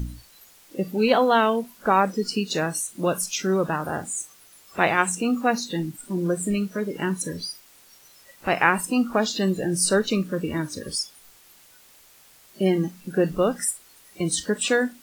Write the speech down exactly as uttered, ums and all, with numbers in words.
If we allow God to teach us what's true about us, by asking questions and listening for the answers, by asking questions and searching for the answers, in good books, in scripture,